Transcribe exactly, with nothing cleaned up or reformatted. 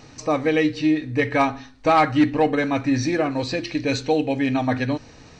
ставелејќи дека таа ги проблематизира носечките столбови на Македонија